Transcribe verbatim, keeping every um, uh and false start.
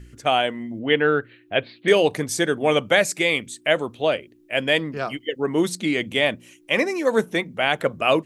time winner. That's still considered one of the best games ever played. And then yeah. you get Rimouski again. Anything you ever think back about